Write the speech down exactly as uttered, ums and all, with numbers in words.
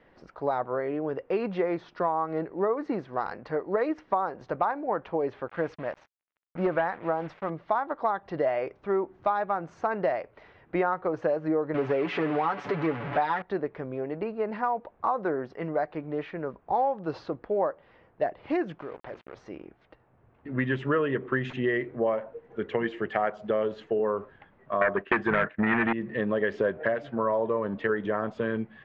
This is collaborating with A J Strong and Rosie's Run to raise funds to buy more toys for Christmas. The event runs from five o'clock today through five on Sunday. Bianco says the organization wants to give back to the community and help others in recognition of all of the support that his group has received. We just really appreciate what the Toys for Tots does for uh, the kids in our community. And like I said, Pat Smeraldo and Terry Johnson